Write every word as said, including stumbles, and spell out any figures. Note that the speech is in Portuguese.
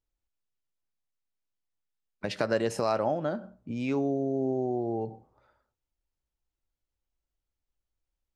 A escadaria Celaron, né? E o.